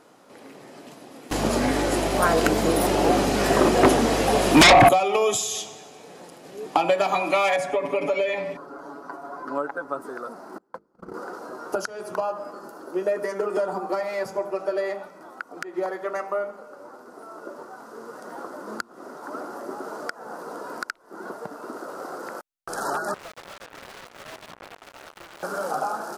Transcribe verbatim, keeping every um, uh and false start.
माप कालूस अन्यथा हांका एस्कॉर्ट करतले मोठे पासेला तशेंच बाब विनय तेंडुलकर हांकाय एस्कॉर्ट करतले आमचे जीआरएचे मेंबर